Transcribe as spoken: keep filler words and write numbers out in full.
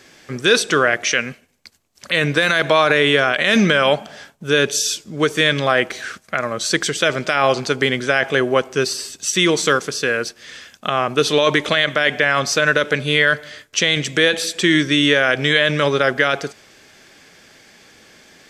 from this direction. And then I bought a uh, end mill that's within like, I don't know, six or seven thousandths of being exactly what this seal surface is. Um, this will all be clamped back down, centered up in here, change bits to the uh, new end mill that I've got. To